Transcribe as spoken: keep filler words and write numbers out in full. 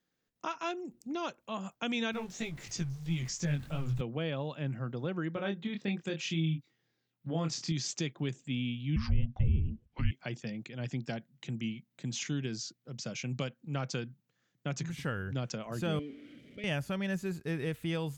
I, I'm not. Uh, I mean, I don't think to the extent of the whale and her delivery, but I do think that she wants to stick with the usual goal, I think, and I think that can be construed as obsession, but not to, not to, sure, not to argue. So, yeah. So I mean, it's just, it, it feels